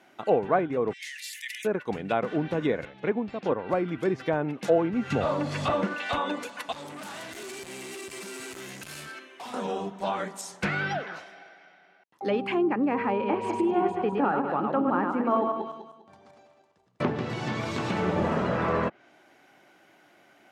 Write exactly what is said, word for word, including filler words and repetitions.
A O'Reilly Auto puede recomendar un taller. Pregunta por O'Reilly Veriscan hoy mismo. Oh, oh, oh. Auto Parts. 你聽緊嘅係 S B S 電台廣東話節目。